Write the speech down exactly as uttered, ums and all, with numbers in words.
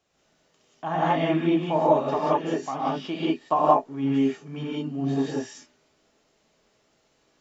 I am aiming for a chocolate sponge cake topped with mint mousses.